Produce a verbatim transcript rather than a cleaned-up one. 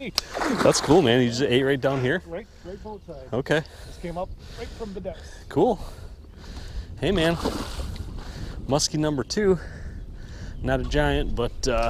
That's cool, man. You just ate right down here? Right, right boat side. Okay. Just came up right from the depths. Cool. Hey, man. Muskie number two. Not a giant, but uh